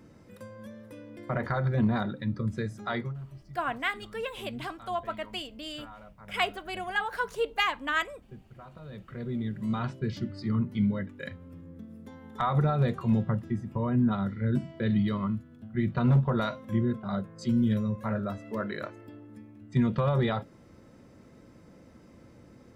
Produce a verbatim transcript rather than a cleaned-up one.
para cardenal entonces hay unaก่อนหน้านี้ก็ยังเห็นทำตัวปกติดีใครจะไปรู้แล้วว่าเขาคิดแบบนั้น Se trata de prevenir más destrucción y muerte. Habla de cómo participó en la rebelión, gritando por la libertad sin miedo para las guardias, sino todavía